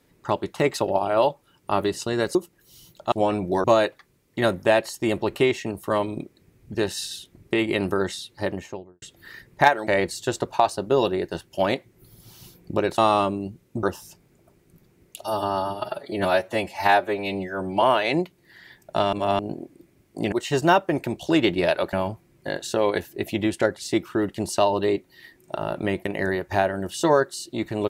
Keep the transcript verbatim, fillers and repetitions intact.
Probably takes a while, obviously, that's uh, one word, but you know, that's the implication from this big inverse head and shoulders pattern. Okay, it's just a possibility at this point, but it's um, birth. Uh, you know, I think having in your mind, um, um, you know, which has not been completed yet. Okay, so if if you do start to see crude consolidate, uh, make an area pattern of sorts, you can look